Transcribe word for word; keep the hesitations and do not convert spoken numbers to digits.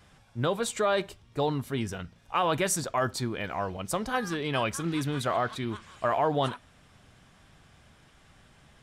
Nova Strike, Golden Frieza. Oh, I guess it's R two and R one. Sometimes, you know, like some of these moves are R two or R one.